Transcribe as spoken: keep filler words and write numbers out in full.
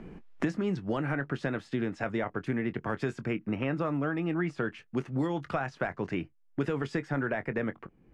This means one hundred percent of students have the opportunity to participate in hands-on learning and research with world-class faculty, with over six hundred academic